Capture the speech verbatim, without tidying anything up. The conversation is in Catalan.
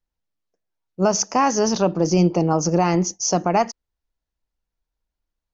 Les cases representen els grans separats